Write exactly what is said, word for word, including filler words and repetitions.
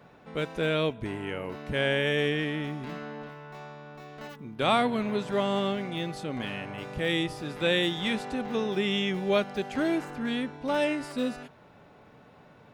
but they'll be okay. Darwin was wrong in so many cases. They used to believe what the truth replaces.